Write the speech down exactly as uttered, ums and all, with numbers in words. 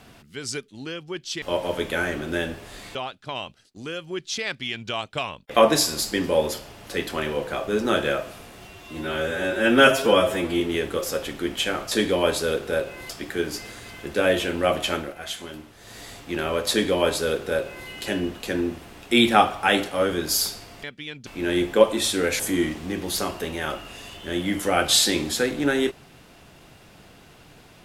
Visit live with champion of a game, and then .com. live with champion dot com. Oh, this is a spin bowlers T twenty World Cup. There's no doubt, you know, and, and that's why I think India have got such a good chance. Two guys that that because Jadeja and Ravichandra Ashwin, you know, are two guys that that can can eat up eight overs. Champion. You know, you've got your Suresh Few nibble something out. You know, Yuvraj Singh. So you know you.